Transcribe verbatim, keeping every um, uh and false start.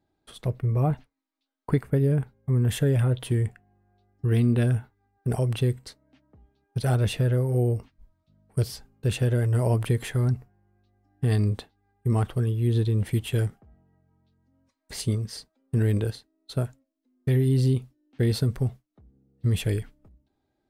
for stopping by. Quick video. I'm going to show you how to render an object without a shadow or with the shadow and no object shown, and you might want to use it in future scenes and renders. So very easy, very simple. Let me show you.